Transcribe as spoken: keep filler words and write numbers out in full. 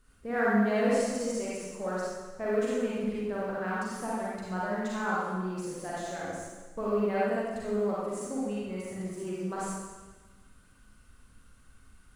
There are no statistics, of course, by which we may compute the amount of suffering to mother and child from the use of such drugs, but we know that the total of physical weakness and disease must